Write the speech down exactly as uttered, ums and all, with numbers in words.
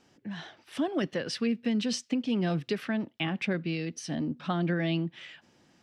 fun with this. We've been just thinking of different attributes and pondering